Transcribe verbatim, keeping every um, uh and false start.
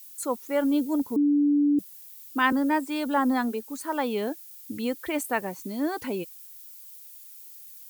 सफ्टवेयारनि गुनखौ मानोना जेब्लानो आं बेखौ सालायो, बेयो क्रेश जागासिनो थायो।